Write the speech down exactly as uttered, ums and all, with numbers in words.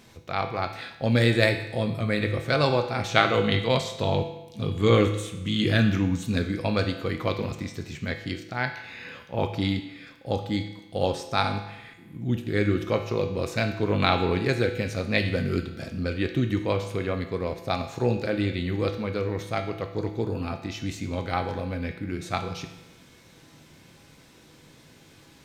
a táblát, amelynek, amelynek a felavatására még azt a Words B. Andrews nevű amerikai katonatisztet is meghívták, aki, akik aztán úgy került kapcsolatba a Szent Koronával, hogy ezerkilencszáznegyvenötben, mert ugye tudjuk azt, hogy amikor aztán a front eléri Nyugat-Magyarországot, akkor a koronát is viszi magával a menekülő szálasi